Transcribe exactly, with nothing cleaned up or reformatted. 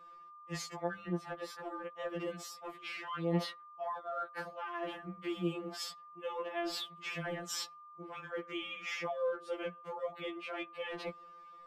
Historians have discovered evidence of giant, armor-clad beings known as giants, whether it be shards of a broken gigantic